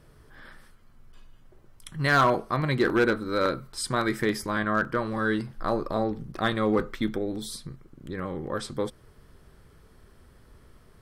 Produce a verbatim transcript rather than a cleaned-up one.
Now I'm gonna get rid of the smiley face line art. Don't worry, I'll I'll I know what pupils, you know, are supposed to